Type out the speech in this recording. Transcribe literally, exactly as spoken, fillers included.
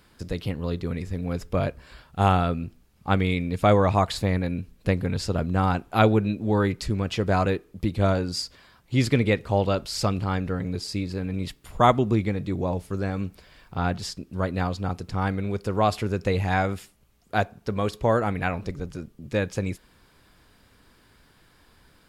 that they can't really do anything with. But, um, I mean, if I were a Hawks fan, and thank goodness that I'm not, I wouldn't worry too much about it because he's going to get called up sometime during this season, and he's probably going to do well for them. Uh, just right now is not the time. And with the roster that they have at the most part, I mean, I don't think that the, that's any